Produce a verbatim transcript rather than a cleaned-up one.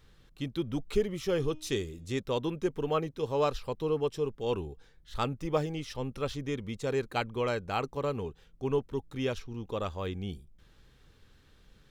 কিন্তু দুঃখের বিষয় হচ্ছে যে তদন্তে প্রমাণিত হওয়ার সতেরো বছর পরও শান্তিবাহিনী সন্ত্রাসীদের বিচারের কাঠগড়ায় দাঁড় করানোর কোনো প্রক্রিয়া শুরু করা হয়নি